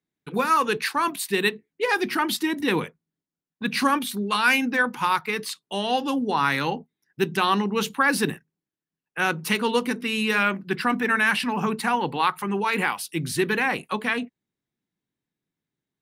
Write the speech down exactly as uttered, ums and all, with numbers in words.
Well, the Trumps did it. Yeah, the Trumps did do it. The Trumps lined their pockets all the while that Donald was president. Uh, take a look at the uh, the Trump International Hotel, a block from the White House, Exhibit A. Okay.